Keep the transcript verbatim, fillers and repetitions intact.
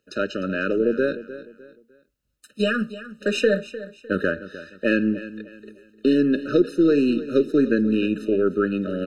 touch on that a little bit? Yeah, yeah, for sure. Okay. And in hopefully, hopefully the need for bringing on